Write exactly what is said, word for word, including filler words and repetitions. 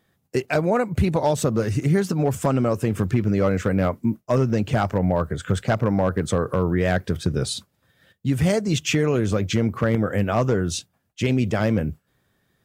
I want people also, but here's the more fundamental thing for people in the audience right now, other than capital markets, because capital markets are, are reactive to this. You've had these cheerleaders like Jim Cramer and others, Jamie Dimon,